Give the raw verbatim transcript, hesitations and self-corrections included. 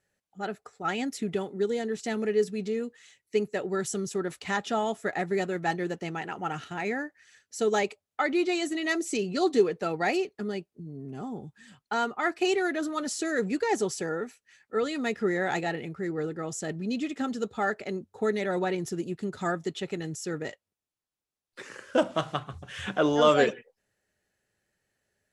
a lot of clients who don't really understand what it is we do think that we're some sort of catch-all for every other vendor that they might not want to hire. So like, our D J isn't an M C. You'll do it though, right? I'm like, no. Um, our caterer doesn't want to serve. You guys will serve. Early in my career, I got an inquiry where the girl said, we need you to come to the park and coordinate our wedding so that you can carve the chicken and serve it. I love I it. Like,